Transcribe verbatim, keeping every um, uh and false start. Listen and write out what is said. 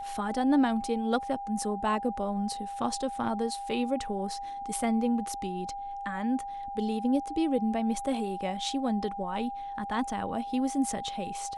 Far down the mountain, looked up and saw Bag o' Bones, her foster father's favourite horse, descending with speed, and, believing it to be ridden by Mister Hager, she wondered why, at that hour, he was in such haste.